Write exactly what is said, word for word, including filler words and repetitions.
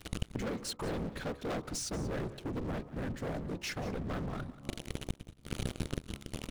Drake's grin cut like a sunray through the nightmare dread that shrouded my mind.